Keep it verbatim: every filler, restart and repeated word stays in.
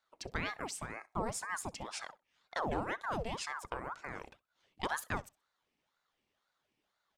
To buy or sell or solicitation, and no recommendations are applied. It is outside